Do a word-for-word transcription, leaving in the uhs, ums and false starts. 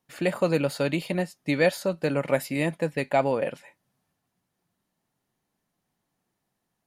reflejo de los orígenes diversos de los residentes de Cabo Verde.